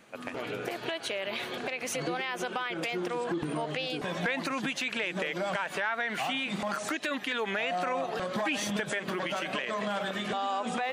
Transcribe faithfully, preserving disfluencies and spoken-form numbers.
De plăcere. Cred că se donează bani pentru copii. Pentru biciclete, ca să avem și câte un kilometru pistă pentru biciclete. Uh,